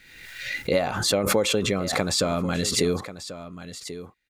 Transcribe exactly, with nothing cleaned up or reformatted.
Yeah. So unfortunately, Jones yeah. kind of saw a minus two. Kind of saw a minus two.